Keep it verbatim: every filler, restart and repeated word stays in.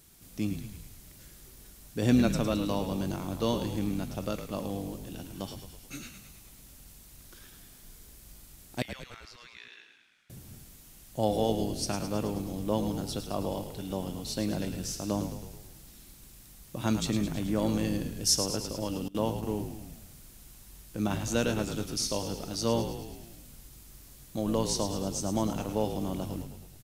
دين بهم نتولى ومن أعدائهم نتبرأ إلى الله. آقا و سرور و مولامون حضرت ابا عبدالله الحسین علیه السلام و همچنین ایام اسارت آل الله رو به محضر حضرت صاحب عزا مولا صاحب الزمان ارواحنا له